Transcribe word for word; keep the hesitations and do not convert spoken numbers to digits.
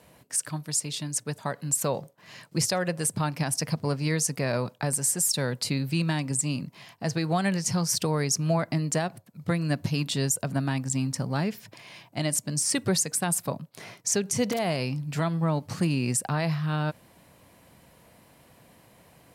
Conversations with Heart and Soul. We started this podcast a couple of years ago as a sister to V Magazine, as we wanted to tell stories more in depth, bring the pages of the magazine to life, and it's been super successful. So today, drum roll please, I have